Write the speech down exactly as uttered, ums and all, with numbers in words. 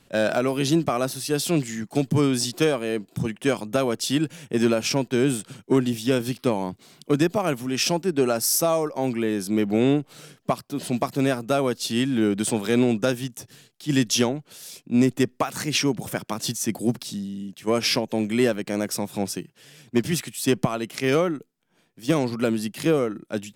euh, à l'origine par l'association du compositeur et producteur Dawatil et de la chanteuse Olivia Victorin. Au départ, elle voulait chanter de la soul anglaise, mais bon, part- son partenaire Dawatil, de son vrai nom David Kiledjian, n'était pas très chaud pour faire partie de ces groupes qui, tu vois, chantent anglais avec un accent français. Mais puisque tu sais parler créole, viens, on joue de la musique créole.